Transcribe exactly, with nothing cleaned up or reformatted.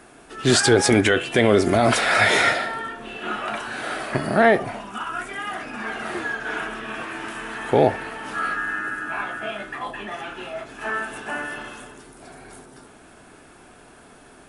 He's just doing some jerky thing with his mouth. Alright. Cool.